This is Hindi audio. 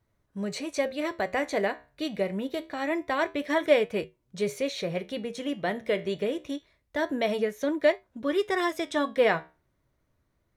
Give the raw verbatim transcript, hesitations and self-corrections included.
मुझे जब यह पता चला कि गर्मी के कारण तार पिघल गए थे, जिससे शहर की बिजली बंद कर दी गई थी, तब मैं यह सुनकर बुरी तरह से चौंक गया।